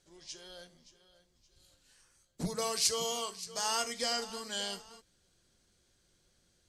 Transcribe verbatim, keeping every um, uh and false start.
پولاشو برگردونه